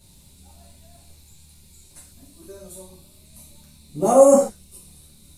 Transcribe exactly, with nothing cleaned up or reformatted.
ल